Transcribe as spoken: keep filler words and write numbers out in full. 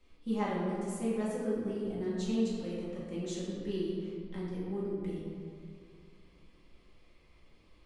He had only to say resolutely and unchangeably that the thing shouldn't be, and it wouldn't be.